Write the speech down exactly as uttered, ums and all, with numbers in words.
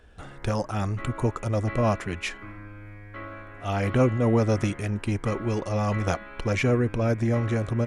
Tell Anne to cook another partridge." "I don't know whether the innkeeper will allow me that pleasure," replied the young gentleman.